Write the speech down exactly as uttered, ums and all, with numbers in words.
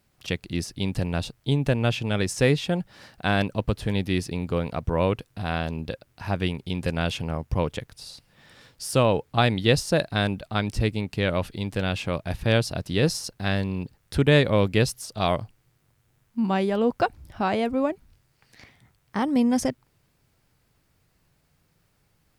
Czech is interna- internationalization and opportunities in going abroad and having international projects. So I'm Jesse and I'm taking care of international affairs at Yes, and today our guests are Maija-Luukka. Hi everyone. And Minna said.